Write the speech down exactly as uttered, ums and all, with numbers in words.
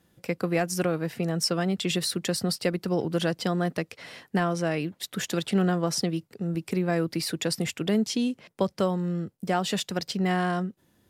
ako viaczdrojové financovanie, čiže v súčasnosti, aby to bolo udržateľné, tak naozaj tú štvrtinu nám vlastne vykrývajú tí súčasní študenti. Potom ďalšia štvrtina